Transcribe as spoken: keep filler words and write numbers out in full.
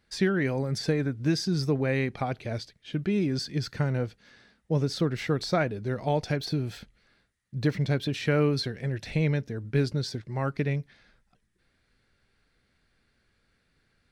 serial and say that this is the way podcasting should be is, is kind of, well, that's sort of short-sighted. There are all types of different types of shows, their entertainment, their business, their marketing.